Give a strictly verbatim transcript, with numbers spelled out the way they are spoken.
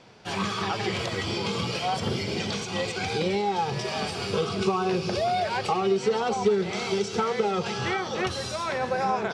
Yeah. Nice flying. Oh, you see Alistair. Nice combo.